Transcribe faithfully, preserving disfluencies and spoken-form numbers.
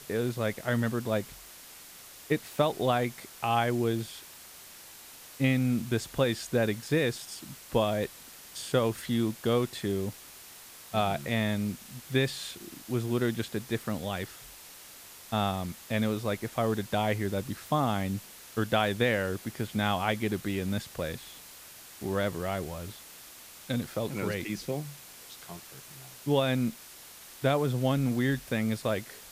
it was like, I remembered like, it felt like I was in this place that exists, but so few go to. Uh, and this was literally just a different life. Um, and it was like, if I were to die here, that'd be fine, or die there, because now I get to be in this place, wherever I was. And it felt and it great. It was peaceful. It was comfort. You know? Well, and that was one weird thing is like,